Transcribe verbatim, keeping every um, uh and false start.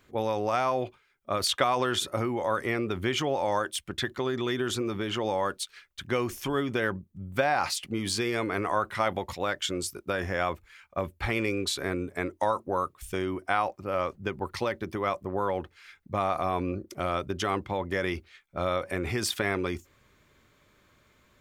will allow uh, scholars who are in the visual arts, particularly leaders in the visual arts, to go through their vast museum and archival collections that they have of paintings and, and artwork throughout the, that were collected throughout the world by um, uh, the John Paul Getty uh, and his family.